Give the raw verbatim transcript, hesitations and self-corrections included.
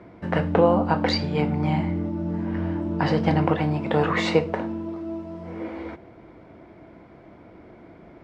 teplo a příjemně a že tě nebude nikdo rušit.